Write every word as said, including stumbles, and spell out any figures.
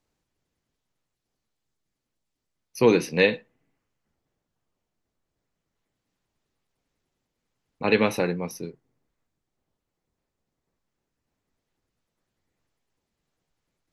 そうですね。あります、あります。